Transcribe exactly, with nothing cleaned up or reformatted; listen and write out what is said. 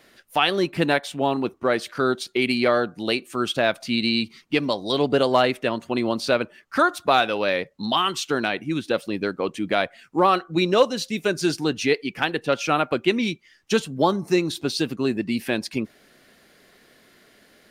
Finally connects one with Bryce Kurtz, eighty-yard late first half T D. Give him a little bit of life down twenty-one seven. Kurtz, by the way, monster night. He was definitely their go-to guy. Ron, we know this defense is legit. You kind of touched on it, but give me just one thing specifically the defense can.